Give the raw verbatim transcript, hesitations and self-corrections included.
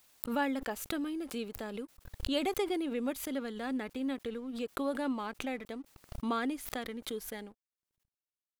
వాళ్ళ కష్టమైన జీవితాలు, ఎడతెగని విమర్శల వల్ల నటీనటులు ఎక్కువగా మాట్లాడటం మానేస్తారని చూశాను.